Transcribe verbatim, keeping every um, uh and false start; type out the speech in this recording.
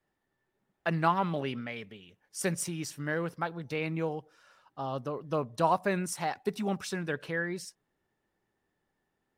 anomaly, maybe, since he's familiar with Mike McDaniel. Uh, the, the Dolphins had fifty-one percent of their carries